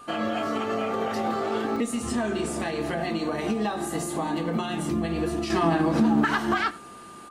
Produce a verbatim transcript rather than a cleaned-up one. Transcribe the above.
This is Tony's favourite anyway. He loves this one. It reminds him when he was a child.